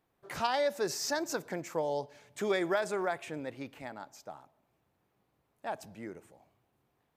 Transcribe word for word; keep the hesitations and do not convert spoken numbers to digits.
Caiaphas' sense of control to a resurrection that he cannot stop. That's beautiful.